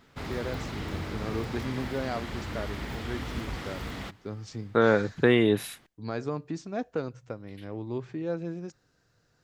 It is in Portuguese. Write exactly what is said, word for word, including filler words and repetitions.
que era assim, né? O Naruto ele não ganhava dos caras, ele convertia os caras. Então, assim. É, tem isso. Mas One Piece não é tanto também, né? O Luffy, às vezes,